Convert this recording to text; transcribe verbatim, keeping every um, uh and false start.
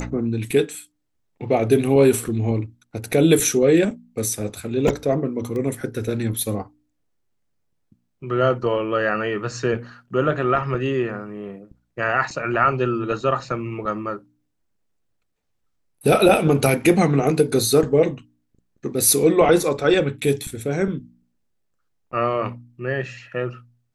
من الكتف، وبعدين هو يفرمها لك. هتكلف شوية بس هتخلي لك طعم المكرونة في حتة تانية بصراحة. بجد والله يعني، بس بيقول لك اللحمة دي يعني يعني أحسن اللي عند الجزار أحسن من المجمد. لا لا، ما انت هتجيبها من عند الجزار برضو، بس قول له عايز قطعية من الكتف، فاهم؟ اه ماشي حلو.